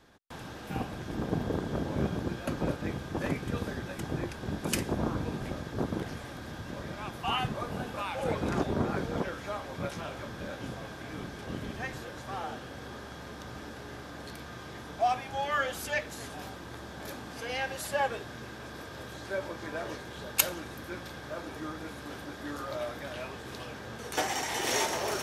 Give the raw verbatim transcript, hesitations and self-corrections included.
Bobby Moore is six. Sam is seven. That would be that was that was that was your this was your uh, guy. That was